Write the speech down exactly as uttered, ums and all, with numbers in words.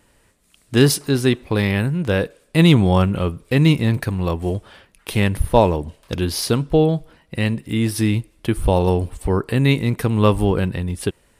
This is a plan that anyone of any income level can follow. It is simple and easy to follow for any income level and any situation.